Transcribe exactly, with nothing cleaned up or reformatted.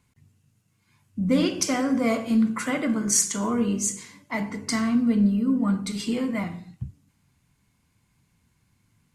They tell their incredible stories at the time when you want to hear them.